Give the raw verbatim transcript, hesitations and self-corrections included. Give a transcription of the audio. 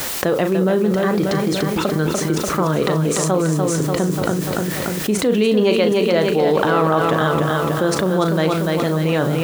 though every moment added to his repugnance of his pride and his sullenness of temper. He stood leaning against the dead wall hour after hour, first on one leg, then on the other.